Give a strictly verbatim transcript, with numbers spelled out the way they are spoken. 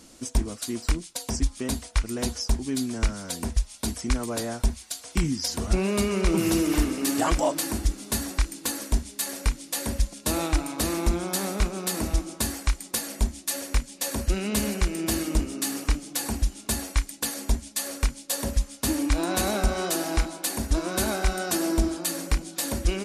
bafethu sit back, relax, ube mnandi. Ithina baya izwa. Danko.